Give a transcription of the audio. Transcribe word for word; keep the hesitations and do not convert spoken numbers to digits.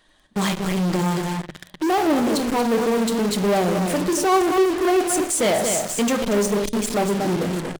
My granddaughter, no one is probably going to be to blame, for the song will be a great success, interposed the peace-loving Edith.